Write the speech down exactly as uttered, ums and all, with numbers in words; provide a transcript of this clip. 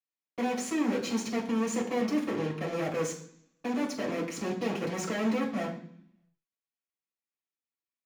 But I've seen that she's taking this affair differently from the others, and that's what makes me think it has gone deeper.